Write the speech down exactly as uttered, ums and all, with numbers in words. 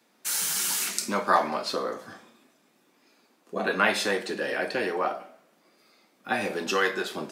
No problem whatsoever. What a nice shave today. I tell you what, I have enjoyed this one.